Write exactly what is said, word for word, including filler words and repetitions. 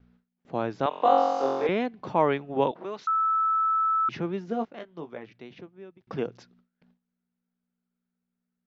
For example, the way and coring work will start, nature reserve and no vegetation will be cleared.